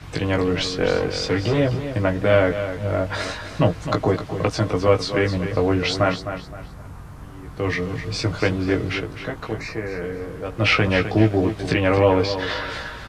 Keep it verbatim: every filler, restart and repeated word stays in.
тренируешься с Сергеем, иногда э, ну, какой-то процент от двадцати времени проводишь с нами. И тоже синхронизируешь это. Как вообще отношение к клубу? Вот ты тренировалась